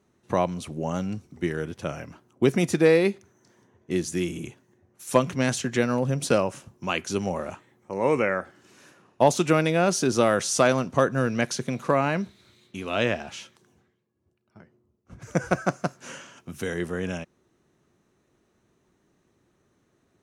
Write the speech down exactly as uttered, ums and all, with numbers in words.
problems one beer at a time. With me today is the Funkmaster General himself, Mike Zamora. Hello there. Also joining us is our silent partner in Mexican crime, Eli Ash. Hi. Very, very nice.